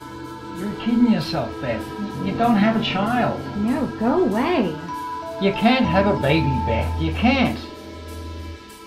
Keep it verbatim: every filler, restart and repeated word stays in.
You're kidding yourself, Beth. You don't have a child. No, go away. You can't have a baby, Beth. You can't.